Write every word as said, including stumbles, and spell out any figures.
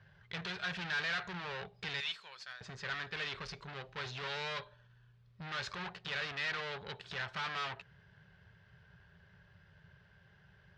Entonces al final era como que le dijo, o sea, sinceramente le dijo así como, pues yo no es como que quiera dinero o que quiera fama o que